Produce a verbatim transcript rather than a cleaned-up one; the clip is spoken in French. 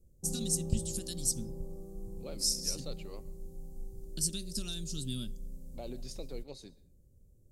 Non, mais c'est plus du fatalisme. Ouais, mais c'est lié à ça, tu vois. Ah, c'est pas exactement la même chose, mais ouais. Bah, le destin, théoriquement, c'est